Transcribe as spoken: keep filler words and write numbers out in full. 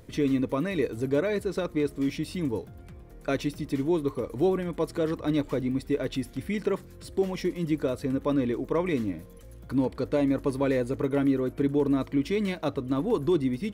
включения на панели загорается соответствующий символ. Очиститель воздуха вовремя подскажет о необходимости очистки фильтров с помощью индикации на панели управления. Кнопка «Таймер» позволяет запрограммировать прибор на отключение от одного до девяти